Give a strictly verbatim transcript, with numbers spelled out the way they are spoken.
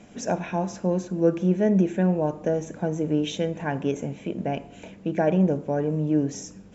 of households were given different waters conservation targets and feedback regarding the volume used